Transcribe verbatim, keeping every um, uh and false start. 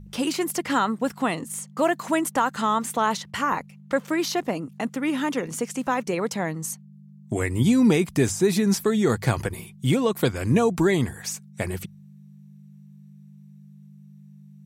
Vacations to come with Quince. Go to quince.com slash pack for free shipping and three sixty-five day returns. When you make decisions for your company, you look for the no-brainers. And if